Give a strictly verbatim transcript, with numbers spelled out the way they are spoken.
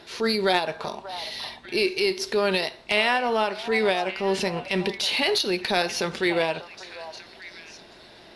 free radical. It's going to add a lot of free radicals and, and potentially cause some free radicals